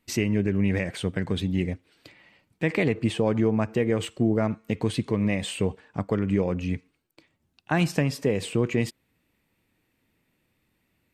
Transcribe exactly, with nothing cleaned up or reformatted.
disegno dell'universo, per così dire. Perché l'episodio Materia Oscura è così connesso a quello di oggi? Einstein stesso ci ha